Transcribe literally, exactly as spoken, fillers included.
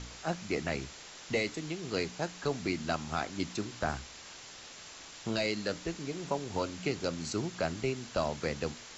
ác địa này, để cho những người khác không bị làm hại như chúng ta. Ngay lập tức những vong hồn kia gầm rú cả lên tỏ vẻ đồng